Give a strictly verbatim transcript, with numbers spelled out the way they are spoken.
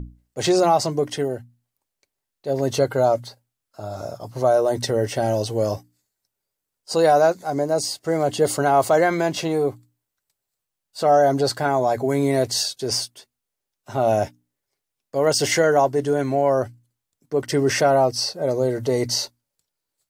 But she's an awesome booktuber. Definitely check her out. Uh, I'll provide a link to her channel as well. So yeah, that I mean, that's pretty much it for now. If I didn't mention you, sorry, I'm just kind of like winging it. Just, uh, but rest assured, I'll be doing more BookTuber shoutouts at a later date.